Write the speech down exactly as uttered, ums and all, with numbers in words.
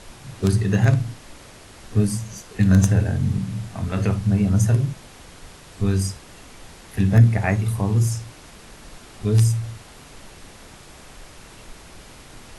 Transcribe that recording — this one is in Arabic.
جزء ذهب، جزء مثلا عملات رقمية مثلا، جزء في البنك عادي خالص، جزء